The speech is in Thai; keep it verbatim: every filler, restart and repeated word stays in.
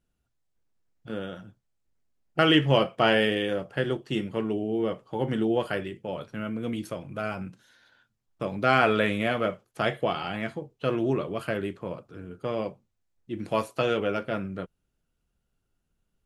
เออถ้ารีพอร์ตไปแบบให้ลูกทีมเขารู้แบบเขาก็ไม่รู้ว่าใครรีพอร์ตใช่ไหมมันก็มีสองด้านสองด้านอะไรเงี้ยแบบซ้ายขวาอย่างเงี้ยเขาจะรู้เหรอว่าใครรีพอร์ตเออก็อิมพอสเตอร์ไปแล้วกันแบบ